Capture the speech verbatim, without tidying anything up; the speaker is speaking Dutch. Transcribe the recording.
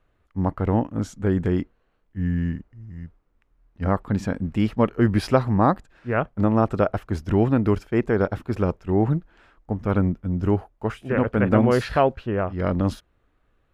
macaron is dat je, dat je, je, je ja, ik kan niet zeggen deeg, maar je beslag maakt. Ja. En dan laat je dat even drogen. En door het feit dat je dat even laat drogen, komt daar een, een droog korstje ja, op. En dan een mooi schelpje, ja. Ja, en dan